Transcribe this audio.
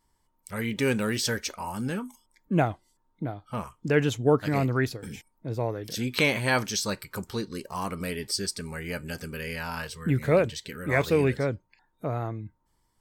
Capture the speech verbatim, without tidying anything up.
Are you doing the research on them? No, no. Huh. They're just working okay. on the research. That's all they do. So you can't have just like a completely automated system where you have nothing but A Is. Where you, you could. Just get rid of you all absolutely the could. Um,